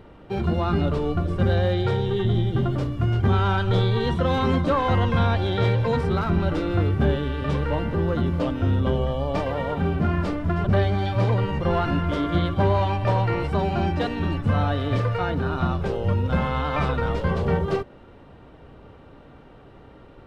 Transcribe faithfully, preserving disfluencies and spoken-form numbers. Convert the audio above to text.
ខ្វាំងរូបស្រីម៉ានីស្រងចរណាអេអូស្លាមឬអីបងព្រួយកន្លងម្ដេចអូនព្រាន់ពីបងបងសុំចិនខ្សែហើយណាអូនណាណាអូ